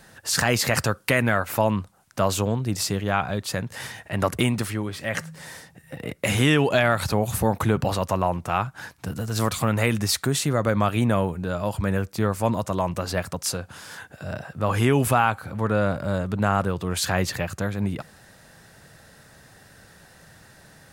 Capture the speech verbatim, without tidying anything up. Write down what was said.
scheidsrechter-kenner van D A Z N, die de Serie A uitzendt. En dat interview is echt heel erg, toch, voor een club als Atalanta. Dat, dat wordt gewoon een hele discussie waarbij Marino, de algemene directeur van Atalanta, zegt dat ze uh, wel heel vaak worden uh, benadeeld door de scheidsrechters. En die